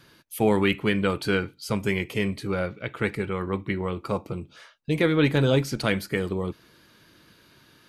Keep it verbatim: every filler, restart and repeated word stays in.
four-week window to something akin to a, a cricket or rugby World Cup. And I think everybody kind of likes the timescale of the World Cup.